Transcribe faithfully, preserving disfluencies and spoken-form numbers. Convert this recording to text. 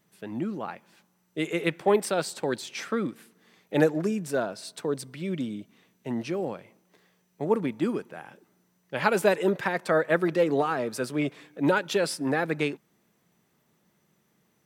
a new life. It, it points us towards truth, and it leads us towards beauty and joy. Well, what do we do with that? Now, how does that impact our everyday lives as we not just navigate